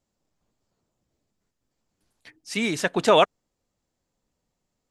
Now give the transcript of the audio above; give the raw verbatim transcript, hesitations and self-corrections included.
Sí, se ha escuchado harto.